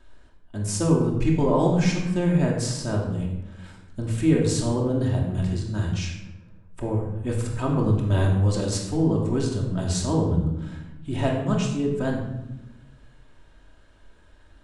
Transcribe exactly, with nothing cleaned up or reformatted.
And so the people all shook their heads sadly, and feared Solomon had met his match. For if the Cumberland man was as full of wisdom as Solomon, he had much the advantage.